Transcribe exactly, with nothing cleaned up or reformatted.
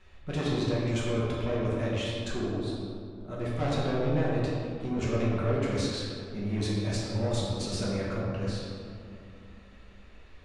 But it is dangerous work to play with edged tools, and if Pratt had only known it, he was running great risks in using Esther Mawson as a semi-accomplice.